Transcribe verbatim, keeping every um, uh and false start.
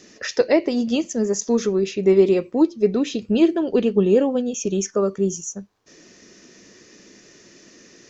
что это единственный заслуживающий доверия путь, ведущий к мирному урегулированию сирийского кризиса.